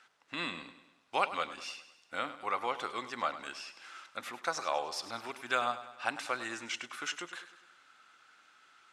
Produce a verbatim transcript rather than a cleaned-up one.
hm, wollten wir nicht, ne? Oder wollte irgendjemand nicht. Dann flog das raus und dann wurde wieder handverlesen, Stück für Stück.